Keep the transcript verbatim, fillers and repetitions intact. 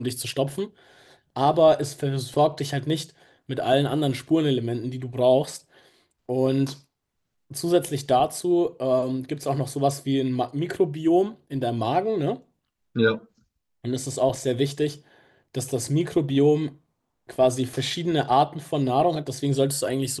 um dich zu stopfen, aber es versorgt dich halt nicht mit allen anderen Spurenelementen, die du brauchst. Und zusätzlich dazu ähm, gibt es auch noch sowas wie ein Ma Mikrobiom in deinem Magen, ne? Ja. Und es ist auch sehr wichtig, dass das Mikrobiom quasi verschiedene Arten von Nahrung hat. Deswegen solltest du eigentlich so